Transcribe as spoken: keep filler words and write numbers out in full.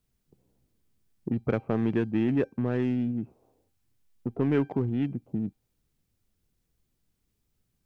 e pra família dele, mas eu tô meio corrido que